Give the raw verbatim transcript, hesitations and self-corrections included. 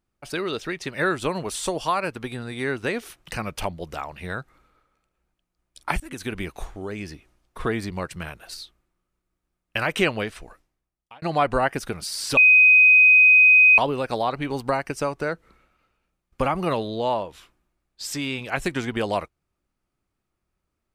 They were the three team. Arizona was so hot at the beginning of the year. They've kind of tumbled down here. I think it's going to be a crazy, crazy March Madness. And I can't wait for it. I know my bracket's going to suck. Probably like a lot of people's brackets out there. But I'm going to love seeing, I think there's going to be a lot of